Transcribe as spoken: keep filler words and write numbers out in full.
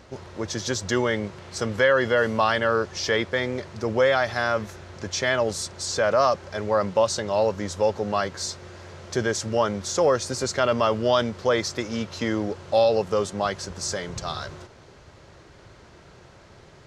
which is just doing some very, very minor shaping. The way I have the channels set up and where I'm busing all of these vocal mics to this one source, this is kind of my one place to E Q all of those mics at the same time.